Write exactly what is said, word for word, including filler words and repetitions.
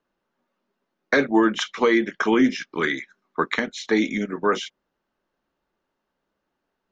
Edwards played collegiately for Kent State University.